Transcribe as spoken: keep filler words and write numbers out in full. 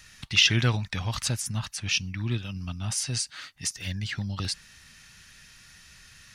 Die Schilderung der Hochzeitsnacht zwischen Judith und Manasses ist ähnlich humoristisch.